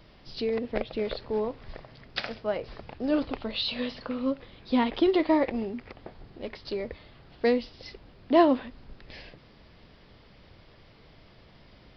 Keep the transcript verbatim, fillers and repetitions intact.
year, the first year of school. If like, no, the first year of school. Yeah, kindergarten. Next year. First, no.